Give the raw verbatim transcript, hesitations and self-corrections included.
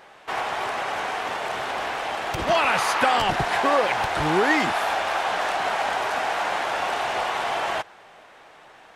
What a stomp. Good grief.